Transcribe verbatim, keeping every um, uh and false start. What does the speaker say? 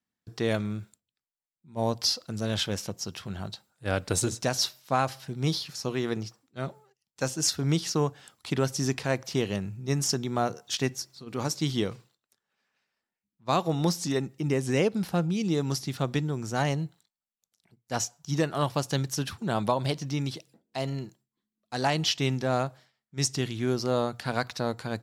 mit dem Mord an seiner Schwester zu tun hat. Ja, das ist... Das war für mich, sorry, wenn ich... Ja, das ist für mich so, okay, du hast diese Charakterin, nimmst du die mal, steht so, du hast die hier. Warum muss die denn in derselben Familie, muss die Verbindung sein, dass die dann auch noch was damit zu tun haben? Warum hätte die nicht ein alleinstehender, mysteriöser Charakter, Charakter